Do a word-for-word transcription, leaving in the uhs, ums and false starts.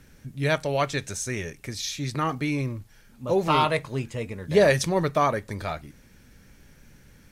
You have to watch it to see it, because she's not being... Methodically over... taking her down. Yeah, it's more methodic than cocky.